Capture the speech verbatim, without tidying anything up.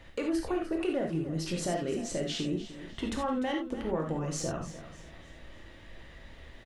"It was quite wicked of you, Mister Sedley," said she, "to torment the poor boy so."